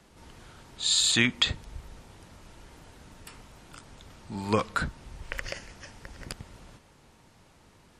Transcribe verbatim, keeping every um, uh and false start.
suit, look.